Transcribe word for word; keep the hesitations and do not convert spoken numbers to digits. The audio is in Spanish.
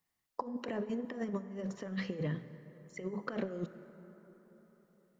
Compra-venta de moneda extranjera. Se busca reducir